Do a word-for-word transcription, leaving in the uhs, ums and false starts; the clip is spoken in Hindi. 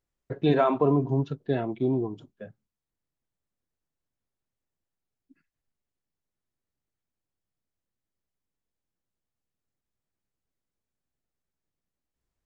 एक्चुअली रामपुर में घूम सकते हैं हम, क्यों नहीं घूम सकते हैं?